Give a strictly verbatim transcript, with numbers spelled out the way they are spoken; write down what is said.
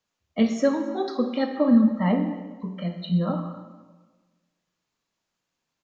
Elle se rencontre au Cap-Oriental, au Cap du Nord,